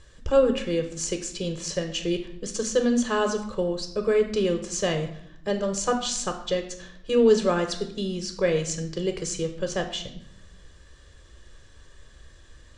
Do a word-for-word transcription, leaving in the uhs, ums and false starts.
Poetry of the sixteenth century, Mister Symonds has, of course, a great deal to say, and on such subjects he always writes with ease, grace, and delicacy of perception.